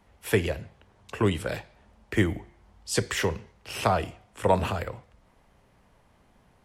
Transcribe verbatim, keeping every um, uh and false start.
ffeuen, clwyfau, piw, sipsiwn, llai, fronhaul.